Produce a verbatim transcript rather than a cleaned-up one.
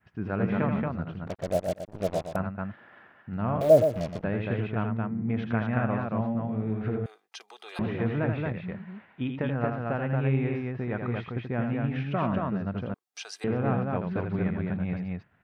zalesiony, to znaczy taka tam, no wydaje się, że tam, tam mieszkania rosną w, czy budują się w lesie. I ten las wcale nie jest jakoś specjalnie niszczony, to znaczy przez wiele lat obserwujemy, to nie jest